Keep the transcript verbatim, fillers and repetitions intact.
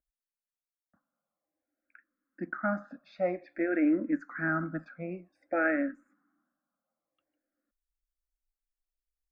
The cross-shaped building is crowned with three spires.